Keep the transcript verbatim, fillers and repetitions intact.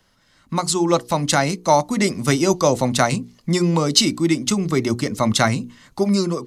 Mặc dù luật phòng cháy có quy định về yêu cầu phòng cháy, nhưng mới chỉ quy định chung về điều kiện phòng cháy, cũng như nội